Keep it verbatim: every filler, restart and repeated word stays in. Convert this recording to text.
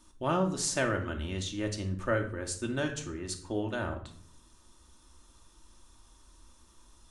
While the ceremony is yet in progress, the notary is called out.